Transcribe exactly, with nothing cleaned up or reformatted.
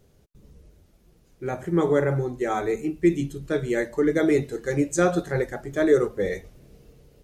La prima guerra mondiale impedì tuttavia il collegamento organizzato tra le capitali europee.